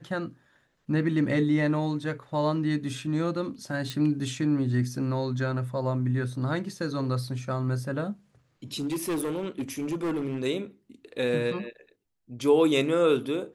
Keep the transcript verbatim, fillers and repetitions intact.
derken ne bileyim elliye ne olacak falan diye düşünüyordum. Sen şimdi düşünmeyeceksin ne olacağını falan biliyorsun. Hangi sezondasın şu an mesela? İkinci sezonun üçüncü bölümündeyim. Hı Ee, hı. Joe yeni öldü.